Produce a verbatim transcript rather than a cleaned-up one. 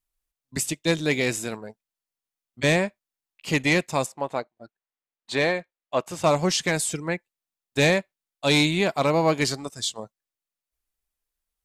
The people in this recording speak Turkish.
Bisikletle gezdirmek. B. Kediye tasma takmak. C. Atı sarhoşken sürmek. D. Ayıyı araba bagajında taşımak.